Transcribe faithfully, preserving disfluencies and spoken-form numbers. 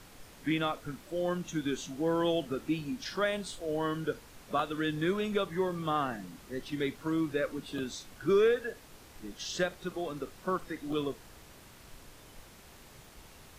Be not conformed to this world, but be ye transformed by the renewing of your mind, that you may prove that which is good, the acceptable, and the perfect will of God.